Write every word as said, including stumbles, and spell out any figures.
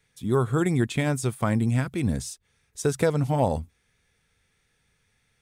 You're hurting your chance of finding happiness, says Kevin Hall.